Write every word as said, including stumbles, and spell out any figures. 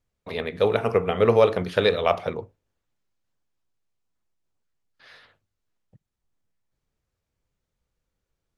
يعني الجو اللي احنا كنا بنعمله هو اللي كان بيخلي الالعاب حلوه.